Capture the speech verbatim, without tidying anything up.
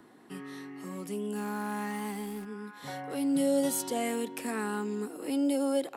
Holding on, we knew this day would come, we knew it